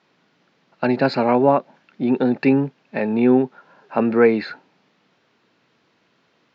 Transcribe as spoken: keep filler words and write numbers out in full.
Anita Sarawak Ying E Ding and Neil Humphreys